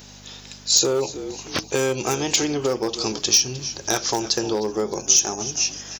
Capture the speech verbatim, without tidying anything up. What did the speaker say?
So, um, I'm entering a robot competition, the App Phone ten dollar Robot Challenge.